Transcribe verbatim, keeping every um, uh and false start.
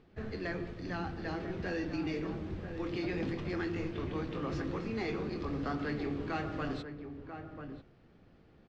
La, la, la ruta del dinero, porque ellos efectivamente esto, todo esto lo hacen por dinero y por lo tanto hay que buscar cuáles son.